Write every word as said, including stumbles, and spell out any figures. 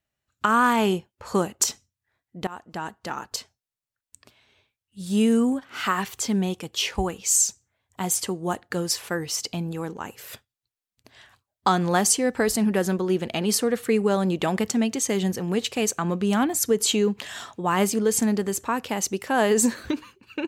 I put dot, dot, dot. You have to make a choice as to what goes first in your life. Unless you're a person who doesn't believe in any sort of free will and you don't get to make decisions, in which case I'm going to be honest with you. Why is you listening to this podcast? Because